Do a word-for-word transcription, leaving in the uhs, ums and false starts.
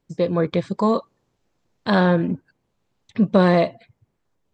a bit more difficult. Um, but